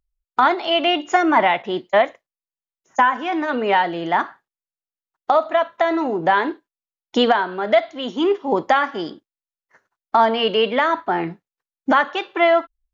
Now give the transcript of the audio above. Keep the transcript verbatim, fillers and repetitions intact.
अनएडेडचा मराठीत अर्थ सहाय्य न मिळालेला, अप्राप्ताનું ઉદાન किंवा मदत विहीन होत आहे. अनएडेडला आपण वाक्यात प्रयोग